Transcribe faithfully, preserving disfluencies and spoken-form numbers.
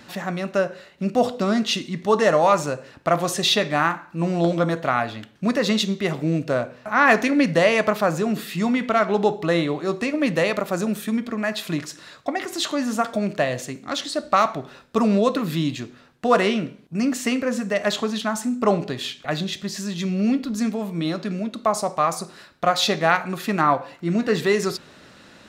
ferramenta importante e poderosa para você chegar num longa-metragem. Muita gente me pergunta, ah, eu tenho uma ideia para fazer um filme para a Globoplay, ou eu tenho uma ideia para fazer um filme para o Netflix. Como é que essas coisas acontecem? Acho que isso é papo para um outro vídeo. Porém, nem sempre as, ideias, as coisas nascem prontas. A gente precisa de muito desenvolvimento e muito passo a passo para chegar no final. E muitas vezes eu